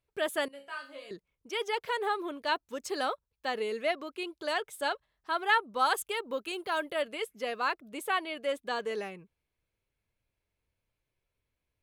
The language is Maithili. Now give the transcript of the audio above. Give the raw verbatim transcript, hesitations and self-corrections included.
प्रसन्नता भेल जे जखन हम हुनका पुछलहुँ तँ रेलवे बुकिंग क्लर्क सब हमरा बसकेँ बुकिंग काउंटर दिस जयबाक दिशा निर्देश दऽ देलनि।